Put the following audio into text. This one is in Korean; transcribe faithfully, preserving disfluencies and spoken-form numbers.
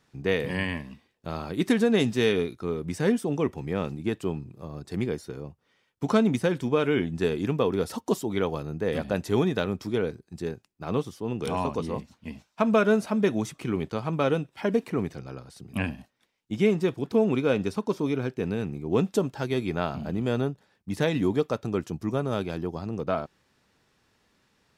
네. 아, 이틀 전에 이제 그 미사일 쏜 걸 보면 이게 좀 어, 재미가 있어요. 북한이 미사일 두 발을 이제 이른바 우리가 섞어 쏘기라고 하는데 약간 재원이 다른 두 개를 이제 나눠서 쏘는 거예요. 아, 섞어서. 예, 예. 한 발은 삼백오십 킬로미터, 한 발은 팔백 킬로미터를 날아갔습니다. 예. 이게 이제 보통 우리가 이제 섞어 쏘기를 할 때는 원점 타격이나 음. 아니면은 미사일 요격 같은 걸 좀 불가능하게 하려고 하는 거다.